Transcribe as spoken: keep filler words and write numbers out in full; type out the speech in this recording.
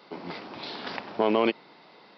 Well, no need.